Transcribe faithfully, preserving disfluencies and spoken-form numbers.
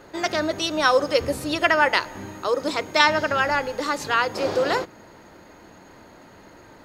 අන්න කැමති මේ අවුරුදු එකසීයකට වඩා අවුරුදු හැත්තෑවකට වඩා නිදහස් රාජ්‍යය තුල